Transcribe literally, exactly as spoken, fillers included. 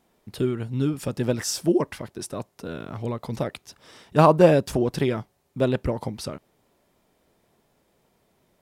tur nu, för att det är väldigt svårt faktiskt att uh, hålla kontakt. Jag hade två, tre väldigt bra kompisar.